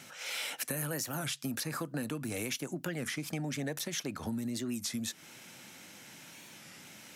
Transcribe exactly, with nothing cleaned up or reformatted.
V téhle zvláštní přechodné době ještě úplně všichni muži nepřešli k hominizujícím